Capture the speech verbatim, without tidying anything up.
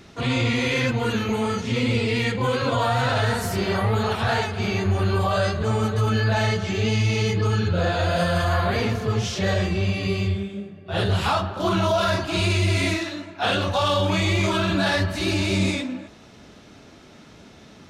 المجيب الواسع الحكيم الودود المجيد الباعث الشهيد الحق الوكيل القوي المتين